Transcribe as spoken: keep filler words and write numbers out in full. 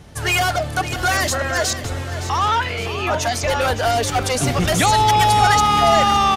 The other, the flash, the flash. Oh, tries to get into a uh, sharp chase, but misses.